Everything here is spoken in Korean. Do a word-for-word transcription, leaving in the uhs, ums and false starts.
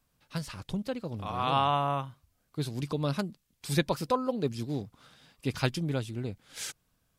한 사 톤짜리가 오는 거예요. 아. 그래서 우리 것만 한 두세 박스 떨렁 내주고 이렇게 갈 준비를 하시길래